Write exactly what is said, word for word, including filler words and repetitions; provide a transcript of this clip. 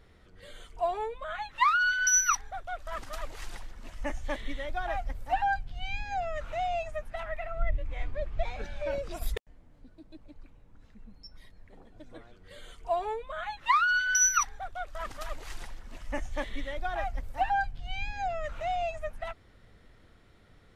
Oh my god! They got it. That's so cute. Thanks. It's never gonna work again, but thanks. Oh my god! They got it. That's so cute. Thanks. It's never